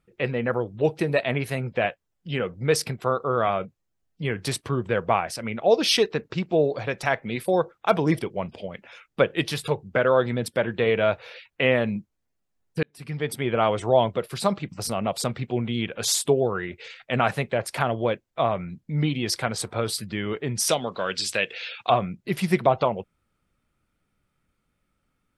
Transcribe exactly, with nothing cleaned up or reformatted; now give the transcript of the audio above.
and they never looked into anything that, you know, misconfirm or, uh, you know, disprove their bias. I mean, all the shit that people had attacked me for, I believed at one point, but it just took better arguments, better data, and to, to convince me that I was wrong. But for some people, that's not enough. Some people need a story. And I think that's kind of what um, media is kind of supposed to do in some regards, is that um, if you think about Donald